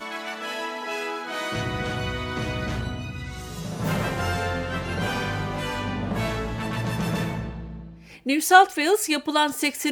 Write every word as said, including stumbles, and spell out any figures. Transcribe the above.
New South Wales yapılan seksen